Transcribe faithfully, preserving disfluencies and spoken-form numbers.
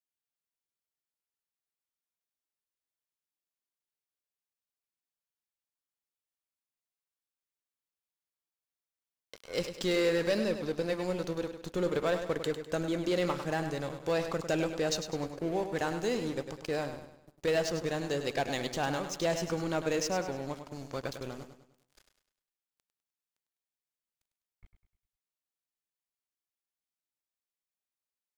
Es que depende, pues depende cómo lo, tú, tú, tú lo prepares, porque también viene más grande, ¿no? Puedes cortar los pedazos como en cubos grandes y después quedan pedazos grandes de carne mechada, ¿no? Queda así como una presa, como más como de cazuela, ¿no?